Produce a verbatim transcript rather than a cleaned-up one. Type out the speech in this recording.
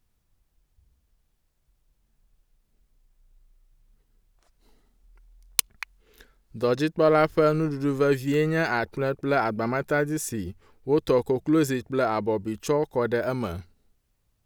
Dɔdzikpɔla ƒe nuɖuɖu vevie nye akple kple agbamatadi si wotɔ koklozi kple abɔbi tsɔ kɔ ɖe eme.